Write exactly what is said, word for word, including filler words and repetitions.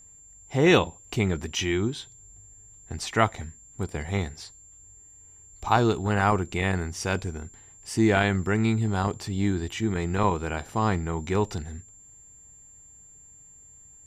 "Hail, King of the Jews!" and struck him with their hands. Pilate went out again and said to them, "See, I am bringing him out to you, that you may know that I find no guilt in him."